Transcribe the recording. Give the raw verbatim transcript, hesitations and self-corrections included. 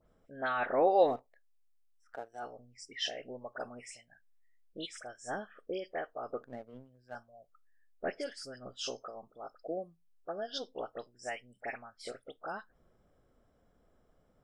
«Народ!» — сказал он, не спеша и глубокомысленно. И, сказав это, по обыкновению замолк, потер свой нос шелковым платком, положил платок в задний карман сюртука